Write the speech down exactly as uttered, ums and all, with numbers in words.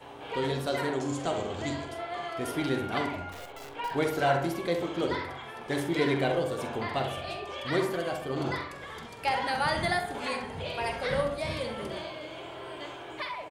Soy el salsero Gustavo Rodríguez. Desfiles náuticos, muestra artística y folclórica, desfile de carrozas y comparsas, muestra gastronómica. Carnaval de la Subienda para Colombia y el mundo.